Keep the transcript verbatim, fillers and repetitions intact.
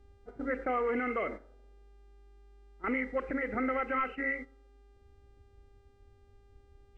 শুভেচ্ছা ও অভিনন্দন। আমি প্রথমে ধন্যবাদ জানাচ্ছি